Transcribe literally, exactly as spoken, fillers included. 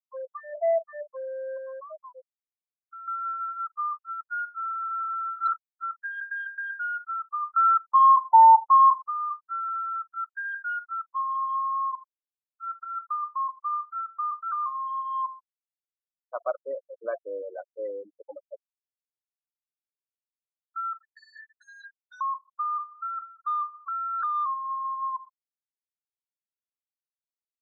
Esta parte es la que la hace un poco más fácil.